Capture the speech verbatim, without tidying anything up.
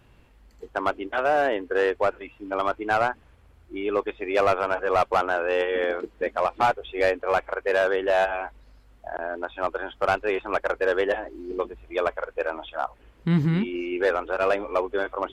esta matinada, entre quatre i cinc de la matinada, i el que seria la zona de la plana de, de Calafat, o sigui, entre la carretera vella eh, nacional tres-cents quaranta, diguéssim, la carretera vella i el que seria la carretera nacional. Uh-huh. I bé, doncs ara l'última informació